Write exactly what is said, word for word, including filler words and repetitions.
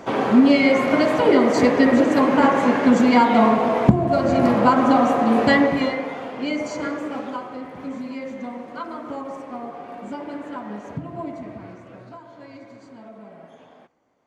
Nie stresując się tym, że są tacy, którzy jadą pół godziny w bardzo ostrym tempie, jest szansa dla tych, którzy jeżdżą amatorsko. Zachęcamy, spróbujcie Państwo, zawsze jeździć na rowerach.